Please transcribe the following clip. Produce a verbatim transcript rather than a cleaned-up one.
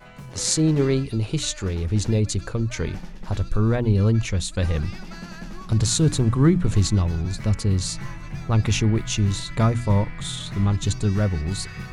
The scenery and history of his native country had a perennial interest for him, and a certain group of his novels, that is, Lancashire Witches, Guy Fawkes, The Manchester Rebels,